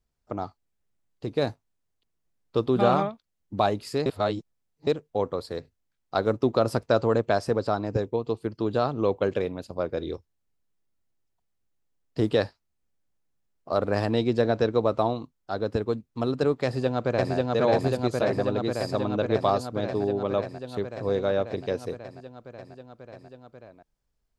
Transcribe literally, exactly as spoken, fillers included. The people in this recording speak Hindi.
अपना, ठीक है। तो तू हाँ जा हाँ। बाइक से भाई, फिर ऑटो से। अगर तू कर सकता है थोड़े पैसे बचाने तेरे को, तो फिर तू जा लोकल ट्रेन में सफ़र करियो, ठीक है। और रहने की जगह तेरे को बताऊं, अगर तेरे को मतलब तेरे को कैसी जगह पे रहना कैसी है, जगह तेरा पे ऑफिस किस साइड है, मतलब कि समंदर के पास में तू मतलब शिफ्ट होएगा या फिर कैसे?